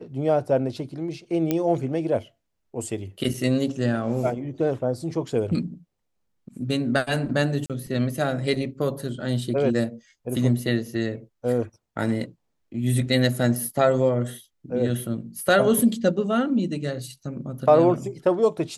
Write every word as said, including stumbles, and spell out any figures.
dünya tarihinde çekilmiş en iyi on filme girer o seri. Kesinlikle ya. Ben O Yüzüklerin Efendisi'ni çok severim. ben ben ben de çok seviyorum. Mesela Harry Potter aynı Evet. şekilde Harry film Potter. serisi. Evet. Hani Yüzüklerin Efendisi, Star Wars Evet. biliyorsun. Star Star, Wars'un kitabı var mıydı gerçi tam Star Wars'un hatırlayamadım. kitabı yok da